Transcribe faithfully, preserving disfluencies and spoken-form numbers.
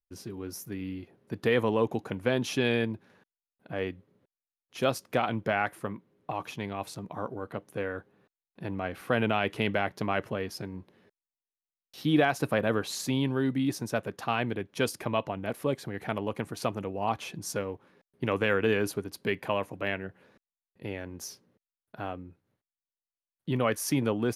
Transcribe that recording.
It was the the day of a local convention. I'd just gotten back from auctioning off some artwork up there, and my friend and I came back to my place, and he'd asked if I'd ever seen RWBY, since at the time it had just come up on Netflix, and we were kind of looking for something to watch. And so, you know, there it is with its big colorful banner. And, um, you know, I'd seen the list